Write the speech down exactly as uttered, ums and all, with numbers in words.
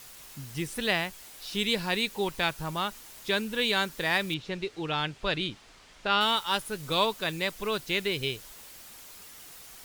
जिसलै श्रीहरिकोटा थमां चंद्रयान त्रै मिशन दी उड़ान भरी तां अस गौह् कन्नै भरोचे दे हे।